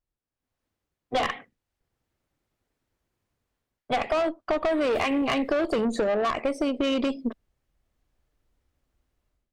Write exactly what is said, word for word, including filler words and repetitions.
Dạ, dạ có có có gì anh anh cứ chỉnh sửa lại cái xê vê đi.